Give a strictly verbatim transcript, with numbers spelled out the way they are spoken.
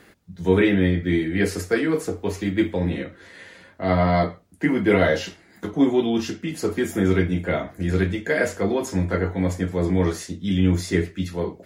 во время еды вес остается, после еды полнею. Ты выбираешь, какую воду лучше пить, соответственно, из родника. Из родника, из колодца, но так как у нас нет возможности или не у всех пить